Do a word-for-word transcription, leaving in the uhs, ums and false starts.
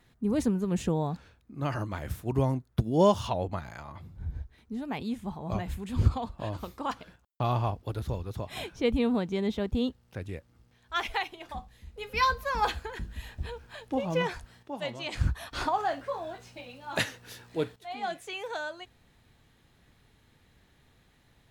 你为什么这么说？那儿买服装多好买啊！你说买衣服好不好？啊、买服装好，啊、好怪。好好好，我的错，我的错。谢谢听众朋友今天的收听，再见。哎呦，你不要这么不好吗？不好吗？再见，好冷酷无情啊！我没有亲和力。